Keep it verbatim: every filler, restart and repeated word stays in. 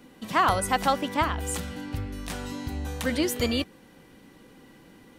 Cows have healthy calves. Reduce the need